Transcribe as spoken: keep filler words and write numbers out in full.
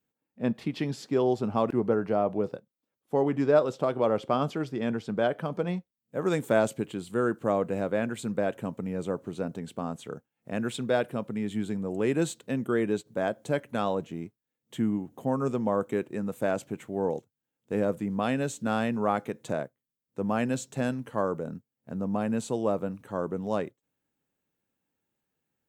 and teaching skills and how to do a better job with it. Before we do that, let's talk about our sponsors, the Anderson Bat Company. Everything Fast Pitch is very proud to have Anderson Bat Company as our presenting sponsor. Anderson Bat Company is using the latest and greatest bat technology to corner the market in the fast pitch world. They have the minus nine Rocket Tech, the minus ten Carbon, and the minus eleven Carbon Light.